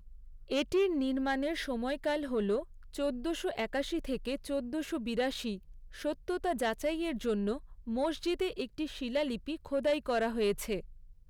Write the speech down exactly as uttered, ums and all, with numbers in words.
এটির নির্মাণের সময়কাল হল চোদ্দোশো একাশি থেকে চোদ্দোশো বিরাশি, সত্যতা যাচাইয়ের জন্য মসজিদে একটি শিলালিপি খোদাই করা হয়েছে।